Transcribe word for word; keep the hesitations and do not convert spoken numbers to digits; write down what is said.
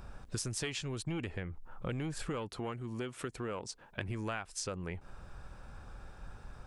The sensation was new to him, a new thrill to one who lived for thrills, and he laughed suddenly.